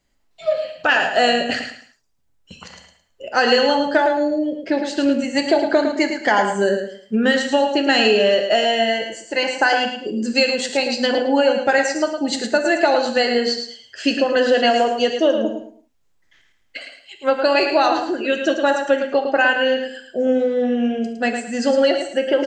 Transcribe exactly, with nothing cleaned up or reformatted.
Pá, uh, olha, ele é um cão que eu costumo dizer que é um cão de ter de casa, mas volta e meia, uh, estressa aí de ver os cães na rua, ele parece uma cusca. Estás a ver aquelas velhas que ficam na janela o dia todo? O meu cão é igual. Eu estou quase para lhe comprar um, como é que se diz, um lenço daqueles